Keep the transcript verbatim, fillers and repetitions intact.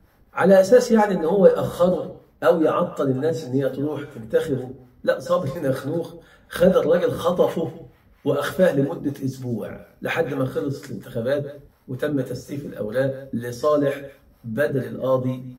على اساس يعني ان هو ياخره او يعطل الناس ان هي تروح تنتخبه. لا، صابر نخنوخ خد الراجل خطفه واخفاه لمده اسبوع لحد ما خلصت الانتخابات وتم تسليف الاوراق لصالح بدل القاضي